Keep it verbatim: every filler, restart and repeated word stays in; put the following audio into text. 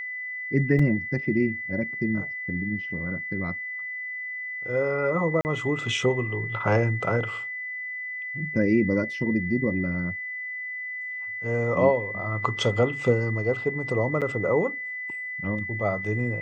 ايه الدنيا مختفي ليه؟ بقالك كتير ما بتتكلمش ولا بتبعت. آه، هو بقى مشغول في الشغل والحياة انت عارف. انت ايه بدأت شغل جديد ولا اه ولا آه، انا كنت شغال في مجال خدمة العملاء في الاول، اه وبعدين